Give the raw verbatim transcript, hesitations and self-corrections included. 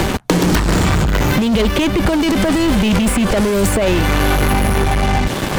நீங்கள் கேட்டுக்கொண்டிருப்பது பிபிசி தமிழோசை.